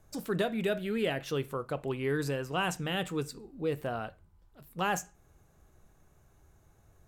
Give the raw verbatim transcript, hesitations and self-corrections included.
For W W E, actually, for a couple years, as last match was with uh last